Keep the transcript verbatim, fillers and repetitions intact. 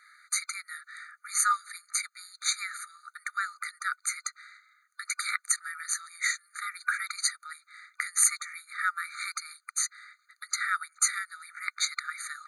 to dinner, resolving to be cheerful and well conducted, and kept my resolution very creditably, considering how my head ached and how internally wretched I felt.